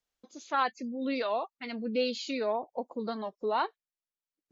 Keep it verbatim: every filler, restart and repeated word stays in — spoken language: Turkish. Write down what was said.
altı saati buluyor. Hani bu değişiyor okuldan okula.